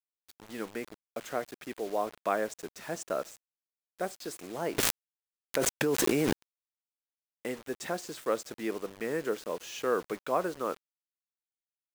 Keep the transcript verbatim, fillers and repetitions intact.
you know, make attractive people walk by us to test us. That's just life. That's built in. And the test is for us to be able to manage ourselves, sure, but God is not